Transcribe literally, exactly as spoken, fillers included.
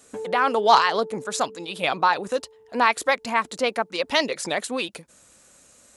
Down to Y looking for something you can't buy with it, and I expect to have to take up the appendix next week.